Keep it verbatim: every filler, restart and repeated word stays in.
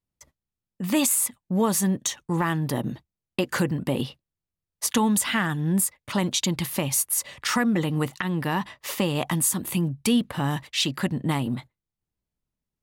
This wasn't random. It couldn't be. Storm's hands clenched into fists, trembling with anger, fear, and something deeper she couldn't name.